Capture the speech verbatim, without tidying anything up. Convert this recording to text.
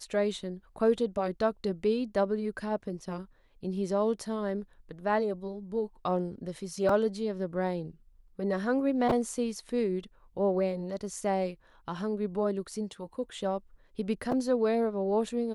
illustration quoted by Doctor B W Carpenter in his old-time but valuable book on the physiology of the brain. When a hungry man sees food, or when, let us say, a hungry boy looks into a cook shop, he becomes aware of a watering